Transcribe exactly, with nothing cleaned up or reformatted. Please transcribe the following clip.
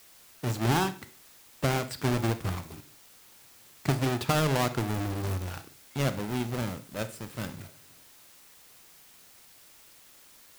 is Mac, that's going to be a problem. Because the entire locker room will know that. Yeah, but we won't. That's the thing.